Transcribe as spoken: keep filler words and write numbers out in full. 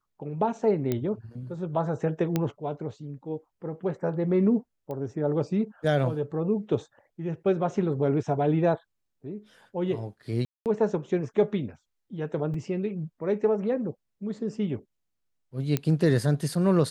Con base en ello, uh-huh. entonces vas a hacerte unos cuatro o cinco propuestas de menú, por decir algo así, claro. o de productos, y después vas y los vuelves a validar, ¿sí? Oye, okay. estas opciones, ¿qué opinas? Y ya te van diciendo y por ahí te vas guiando, muy sencillo. Oye, qué interesante, eso no lo